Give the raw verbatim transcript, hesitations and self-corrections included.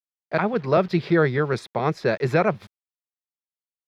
I would love to hear your response to that. Is that a